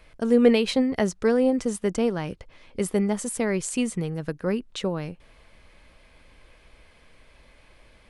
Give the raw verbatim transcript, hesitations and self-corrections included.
Illumination as brilliant as the daylight is the necessary seasoning of a great joy.